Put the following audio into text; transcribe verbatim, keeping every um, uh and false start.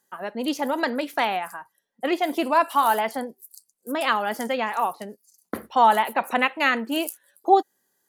แบบนี้ดิฉันว่ามันไม่แฟร์ค่ะแล้วดิฉันคิดว่าพอแล้วฉันไม่เอาแล้วฉันจะย้ายออกฉันพอแล้วกับพนักงานที่พูด